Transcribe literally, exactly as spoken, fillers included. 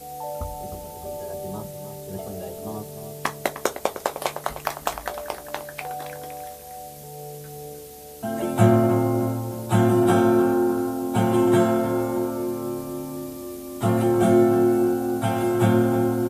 ろしくお願いします。